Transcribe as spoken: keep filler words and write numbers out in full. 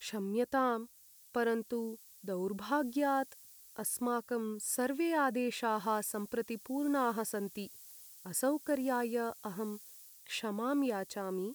क्षम्यताम्, परन्तु दौर्भाग्यात् अस्माकं सर्वे आदेशाः सम्प्रति पूर्णाः सन्ति। असौकर्याय अहं क्षमां याचामि।